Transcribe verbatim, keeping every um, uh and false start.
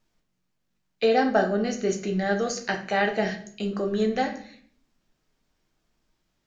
Eran vagones destinados a carga, encomienda